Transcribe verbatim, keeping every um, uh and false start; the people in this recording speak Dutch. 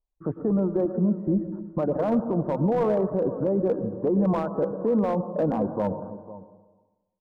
verschillende definities, maar de rijkdom van Noorwegen, Zweden, Denemarken, Finland en IJsland.